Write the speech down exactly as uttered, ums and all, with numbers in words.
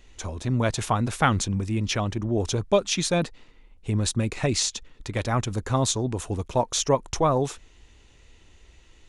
told him where to find the fountain with the enchanted water, but, she said, he must make haste to get out of the castle before the clock struck twelve.